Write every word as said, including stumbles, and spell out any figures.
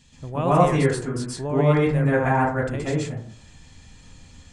The wealthier students gloried in their bad reputation.